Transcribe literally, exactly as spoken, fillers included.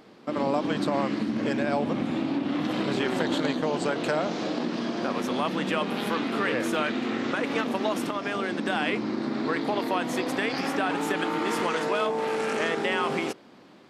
Having a lovely time in Elvin, as he affectionately calls that car. That was a lovely job from Chris. Yeah. So making up for lost time earlier in the day, where he qualified sixteenth. He started seventh in this one as well, and now he's